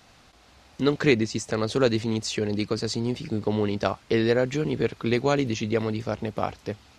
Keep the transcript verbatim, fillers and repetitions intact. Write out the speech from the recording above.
Non credo esista una sola definizione di cosa significhi comunità e le ragioni per le quali decidiamo di farne parte.